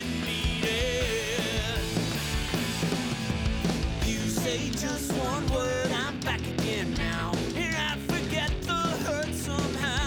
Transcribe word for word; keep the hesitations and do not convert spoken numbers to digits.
needed. You say just one word, I'm back again now, and I forget the hurt somehow.